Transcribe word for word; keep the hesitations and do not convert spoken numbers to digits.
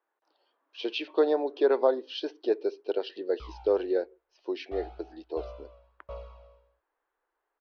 Przeciwko niemu kierowali wszystkie te straszliwe historie, swój śmiech bezlitosny.